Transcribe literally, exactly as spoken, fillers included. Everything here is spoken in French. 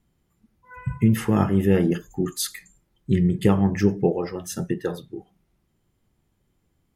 Une fois arrivé à Irkoutsk, il mit quarante jours pour rejoindre Saint-Pétersbourg.